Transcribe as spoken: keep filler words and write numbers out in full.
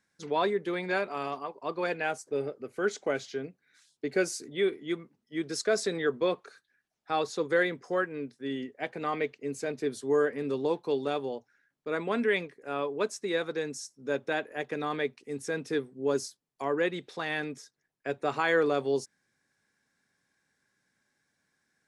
While you're doing that, uh, I'll, I'll go ahead and ask the, the first question, because you, you, you discuss in your book how so very important the economic incentives were in the local level. But I'm wondering, uh, what's the evidence that that economic incentive was already planned at the higher levels?